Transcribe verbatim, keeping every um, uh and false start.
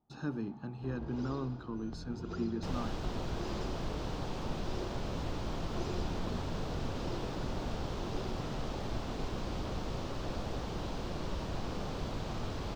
Heavy, and he had been melancholy since the previous night.